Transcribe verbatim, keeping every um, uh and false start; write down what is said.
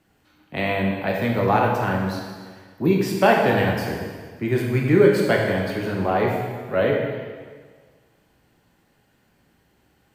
And I think a lot of times we expect an answer, because we do expect answers in life, right?